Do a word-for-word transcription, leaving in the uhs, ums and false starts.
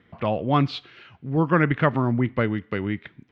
all at once. We're going to be covering them week by week by week.